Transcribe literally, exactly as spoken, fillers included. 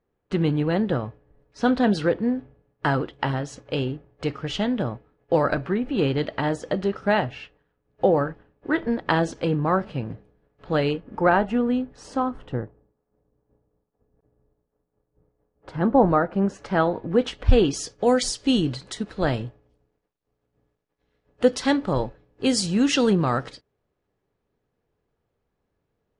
Diminuendo, sometimes written out as a decrescendo, or abbreviated as a decresce, or written as a marking. Play gradually softer. Tempo markings tell which pace or speed to play. The tempo is usually marked